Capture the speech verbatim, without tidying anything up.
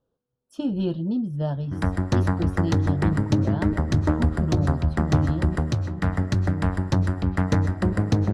Ttidiren imezdaɣ-is iseggasen-agi ineggura, ur kru ur ttulin.